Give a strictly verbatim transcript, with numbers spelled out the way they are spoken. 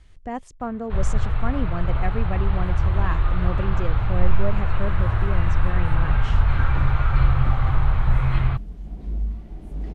Beth's bundle was such a funny one that everybody wanted to laugh, but nobody did, for it would have hurt her feelings very much.